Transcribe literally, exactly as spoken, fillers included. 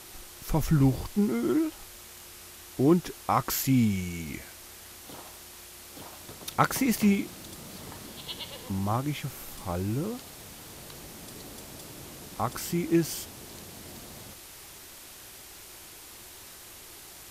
Verfluchtenöl und Axi. Axi ist die magische Falle. Axi ist